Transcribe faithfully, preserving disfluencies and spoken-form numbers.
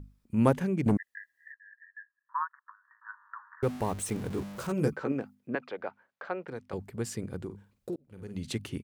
ꯃꯊꯪꯒꯤ ꯅꯨꯃꯤꯠꯇ ꯃꯥꯒꯤ ꯄꯨꯟꯁꯤꯗ ꯇꯧꯈꯤꯕ ꯄꯥꯞꯁꯤꯡ ꯑꯗꯨ ꯈꯪꯅ ꯈꯪꯅ ꯅꯠꯇ꯭ꯔꯒ ꯈꯪꯗꯅ ꯇꯧꯈꯤꯕꯁꯤꯡ ꯑꯗꯨ ꯀꯣꯛꯅꯕ ꯅꯤꯖꯈꯤ꯫